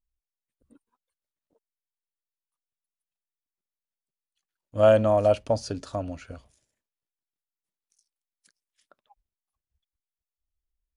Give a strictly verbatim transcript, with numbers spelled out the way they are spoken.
Ouais, non, là, je pense que c'est le train, mon cher.